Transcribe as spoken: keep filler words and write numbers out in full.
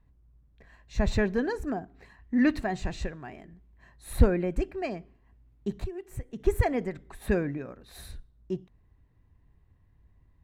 Şaşırdınız mı? Lütfen şaşırmayın. Söyledik mi? İki, üç, iki senedir söylüyoruz.